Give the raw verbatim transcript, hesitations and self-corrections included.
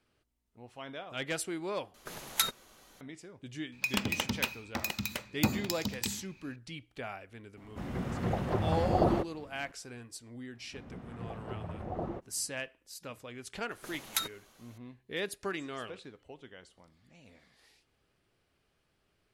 We'll find out. I guess we will. Me too. Did you? Did, you should check those out. They do like a super deep dive into the movie. All the little accidents and weird shit that went on around the, the set, stuff like that. It's kind of freaky, dude. Mm-hmm. It's pretty gnarly. Especially the Poltergeist one. Man.